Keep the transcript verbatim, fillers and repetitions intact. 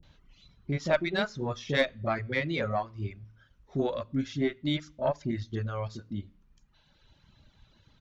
His happiness was shared by many around him, who were appreciative of his generosity.